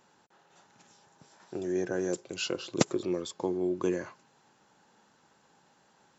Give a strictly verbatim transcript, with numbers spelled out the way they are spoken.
невероятный шашлык из морского угря